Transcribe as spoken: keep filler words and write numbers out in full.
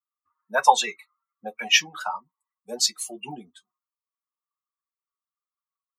Net als ik, met pensioen gaan, wens ik voldoening toe.